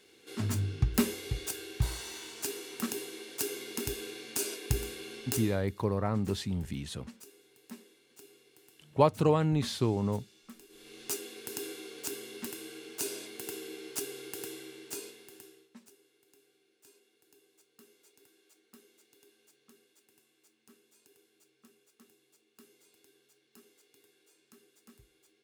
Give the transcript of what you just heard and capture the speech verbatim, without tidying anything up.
E colorandosi in viso. Quattro anni sono